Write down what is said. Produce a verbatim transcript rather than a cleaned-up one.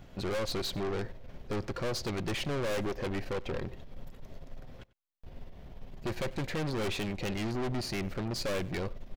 are also smoother, though at the cost of additional lag with heavy filtering. The effect of translation can easily be seen from the side view,